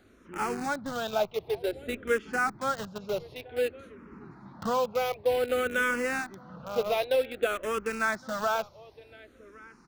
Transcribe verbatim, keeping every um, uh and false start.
I'm wondering, like, if it's a secret shopper, is this a secret program going on out here? Because I know you got organized harassment.